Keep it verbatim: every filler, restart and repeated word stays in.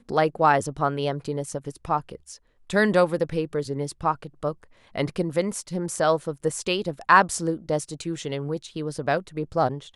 likewise upon the emptiness of his pockets, turned over the papers in his pocket-book, and convinced himself of the state of absolute destitution in which he was about to be plunged,